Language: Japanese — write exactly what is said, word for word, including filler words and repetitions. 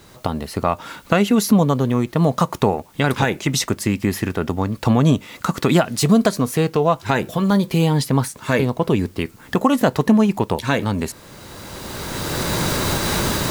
たんですが、代表質問などにおいても各党やはり厳しく追及するとともに、ともに各党いや自分たちの政党はこんなに提案してますというようなことを言っていく。でこれ実はとてもいいことなんです。はい